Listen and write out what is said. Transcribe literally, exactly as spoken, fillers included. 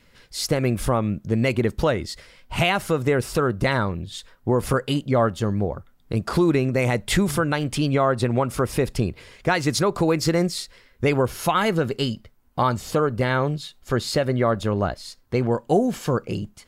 stemming from the negative plays. Half of their third downs were for eight yards or more, including they had two for nineteen yards and one for fifteen. Guys, it's no coincidence. They were five of eight on third downs for seven yards or less. They were zero for eight